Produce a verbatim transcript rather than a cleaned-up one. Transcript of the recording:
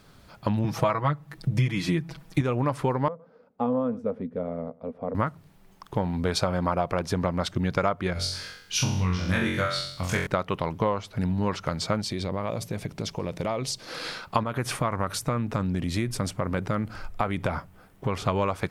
amb un fàrmac dirigit. I d'alguna forma, abans de ficar el fàrmac, com bé sabem ara, per exemple, amb les quimioteràpies, són molt genèriques, afecta tot el cos, tenim molts cansancis, a vegades té efectes col·laterals. Amb aquests fàrmacs tan, tan dirigits ens permeten evitar qualsevol efecte